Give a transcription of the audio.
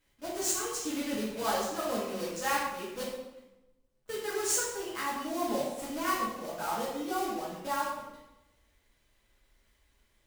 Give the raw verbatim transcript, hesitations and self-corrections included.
What the science community was, no one knew exactly, but, but there was something abnormal, fanatical about it, and no one doubted.